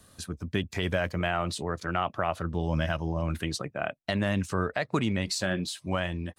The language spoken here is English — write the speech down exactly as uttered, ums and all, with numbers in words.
with the big payback amounts, or if they're not profitable and they have a loan, things like that. And then for equity makes sense when